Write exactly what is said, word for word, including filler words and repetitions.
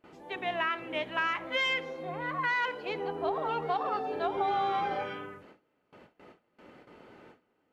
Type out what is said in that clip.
To be landed like this out in the fall, fall snow.